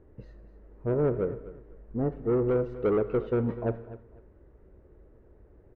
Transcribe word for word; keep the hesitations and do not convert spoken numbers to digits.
However, math reveals the location of